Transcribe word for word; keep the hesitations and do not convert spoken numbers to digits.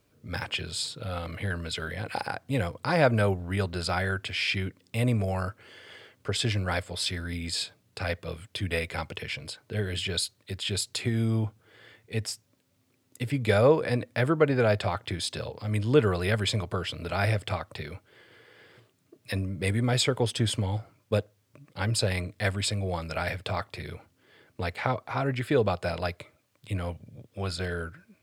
matches um, here in Missouri. I, you know, I have no real desire to shoot any more precision rifle series type of two-day competitions. There is just, it's just too, it's, if you go, and everybody that I talk to still, I mean, literally every single person that I have talked to, and maybe my circle's too small, but I'm saying every single one that I have talked to, like, how, how did you feel about that? Like, you know, was there,